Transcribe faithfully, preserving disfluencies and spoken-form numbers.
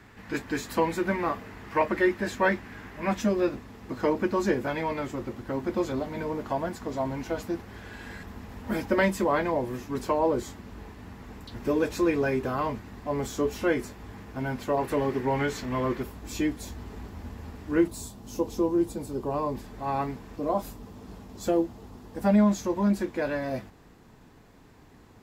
There's, there's tons of them that propagate this way. I'm not sure that the Bacopa does it. If anyone knows what the Bacopa does it, let me know in the comments, because I'm interested. The main two I know of is Rotalas. They'll literally lay down on the substrate and then throw out a load of runners and a load of shoots, roots, structural roots into the ground, and they're off. So if anyone's struggling to get a